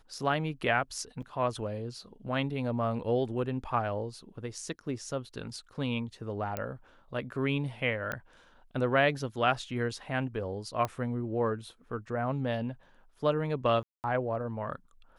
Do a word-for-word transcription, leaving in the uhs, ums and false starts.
slimy gaps and causeways, winding among old wooden piles with a sickly substance clinging to the latter, like green hair, and the rags of last year's handbills offering rewards for drowned men fluttering above high water mark,